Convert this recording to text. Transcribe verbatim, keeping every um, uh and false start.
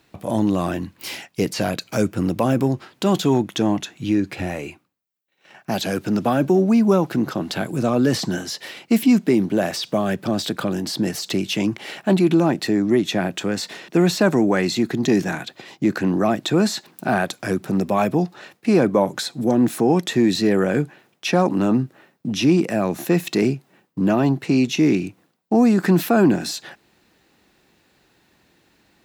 online. It's at open the bible dot org dot U K. At Open the Bible, we welcome contact with our listeners. If you've been blessed by Pastor Colin Smith's teaching and you'd like to reach out to us, there are several ways you can do that. You can write to us at Open the Bible, P O Box one four two zero, Cheltenham, G L fifty, nine P G, or you can phone us